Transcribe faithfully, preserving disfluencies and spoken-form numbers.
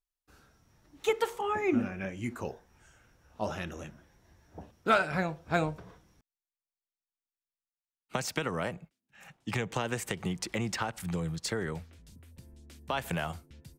Get the phone! No, no, you call. I'll handle him. Uh, hang on, hang on. Much better, right? You can apply this technique to any type of annoying material. Bye for now.